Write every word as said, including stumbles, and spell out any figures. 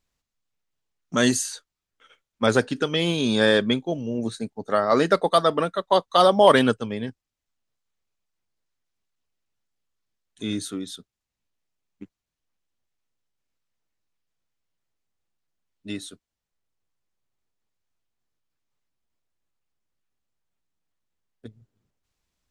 Mas, mas aqui também é bem comum você encontrar, além da cocada branca, a cocada morena também, né? Isso, isso, isso.